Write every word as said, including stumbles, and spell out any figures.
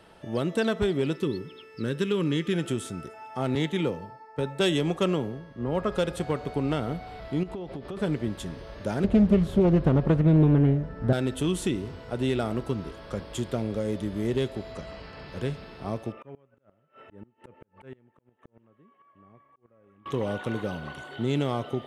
వంతెనపై వెళుతూ నదిలో నీటిని చూసింది. ఆ నీటిలో పెద్ద ఎముకను నోట కరిచి పట్టుకున్న ఇంకో కుక్క కనిపించింది. దానికేం తెలుసు అది తన ప్రతిబింబమని? దాన్ని చూసి అది ఇలా అనుకుంది, ఖచ్చితంగా ఇది వేరే కుక్క. అరే, ఆ కుక్క వద్ద ఎంత పెద్ద ఎముక ముక్క ఉన్నది, నాకు కూడా ఎంతో ఆకలిగా ఉంది. నేను ఆ కుక్క